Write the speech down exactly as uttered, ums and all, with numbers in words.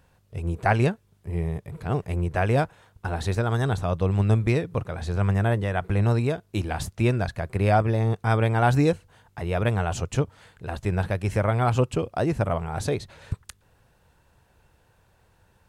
En Italia, eh, claro, en Italia a las seis de la mañana estaba todo el mundo en pie, porque a las seis de la mañana ya era pleno día, y las tiendas que aquí abren, abren a las diez, allí abren a las ocho. Las tiendas que aquí cierran a las ocho, allí cerraban a las seis.